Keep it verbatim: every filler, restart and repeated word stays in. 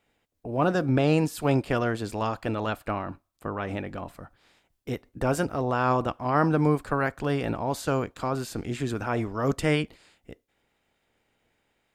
One of the main swing killers is lock in the left arm for a right-handed golfer. It doesn't allow the arm to move correctly, and also it causes some issues with how you rotate.